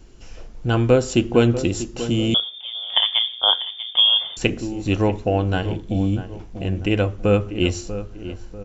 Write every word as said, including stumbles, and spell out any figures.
Number sequence is T six zero four nine E and date of birth is